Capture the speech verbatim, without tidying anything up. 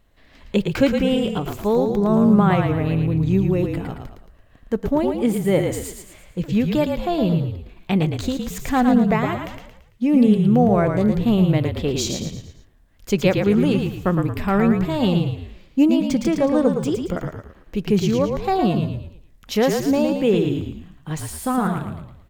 It could be a full-blown migraine when you wake up. The point is this: if you get pain and it keeps coming back, you need more than pain medication. To get relief from recurring pain, you need to dig a little deeper, because your pain just may be a sign